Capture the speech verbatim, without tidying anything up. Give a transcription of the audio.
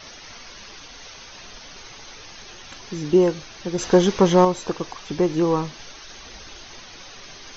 сбер расскажи пожалуйста как у тебя дела